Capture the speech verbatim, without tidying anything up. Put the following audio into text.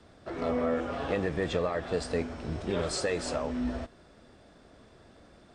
Of our individual artistic, you know, say so.